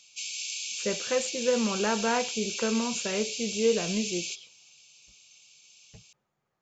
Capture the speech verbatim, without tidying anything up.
C'est précisément là-bas qu'il commence à étudier la musique.